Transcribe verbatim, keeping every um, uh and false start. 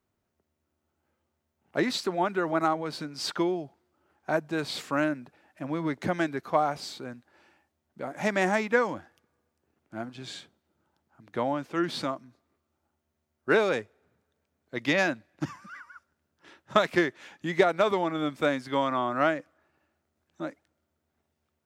I used to wonder when I was in school, I had this friend, and we would come into class and be like, hey man, how you doing? And I'm just, I'm going through something. Really? Again? Like, a, you got another one of them things going on, right? Like,